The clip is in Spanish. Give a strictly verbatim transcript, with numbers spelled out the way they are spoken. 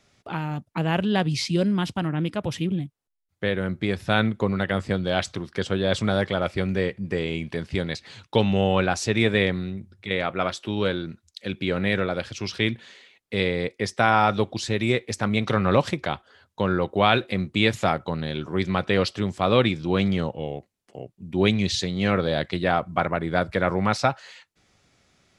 a, a dar la visión más panorámica posible. Pero empiezan con una canción de Astruth, que eso ya es una declaración de, de intenciones. Como la serie de que hablabas tú, el, el Pionero, la de Jesús Gil, eh, esta docuserie es también cronológica, con lo cual empieza con el Ruiz Mateos triunfador y dueño o, o dueño y señor de aquella barbaridad que era Rumasa,